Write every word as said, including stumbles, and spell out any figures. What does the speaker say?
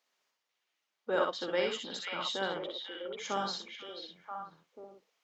Where observation is concerned, trust